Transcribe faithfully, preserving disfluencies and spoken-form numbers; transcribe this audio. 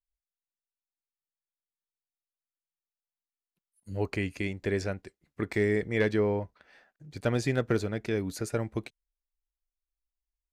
Ok, qué interesante. Porque, mira, yo, yo también soy una persona que le gusta estar un poquito